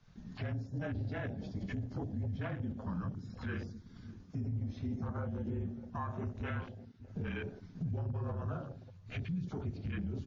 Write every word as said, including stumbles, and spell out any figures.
kendisinden rica etmiştik. Çünkü çok güncel bir konu. Stres, dediğim gibi şehit haberleri, afetler, e, bombalamalar hepimiz çok etkileniyoruz.